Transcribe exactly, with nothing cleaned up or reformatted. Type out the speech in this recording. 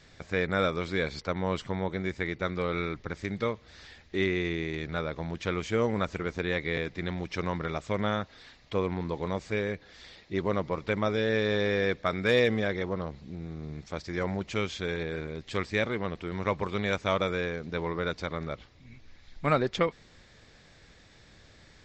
Hace nada, dos días. Estamos, como quien dice, quitando el precinto y nada, con mucha ilusión. Una cervecería que tiene mucho nombre en la zona, todo el mundo conoce. Y bueno, por tema de pandemia, que bueno, fastidió a muchos, eh, echó el cierre y bueno, tuvimos la oportunidad ahora de, de volver a echar a andar. Bueno, de hecho...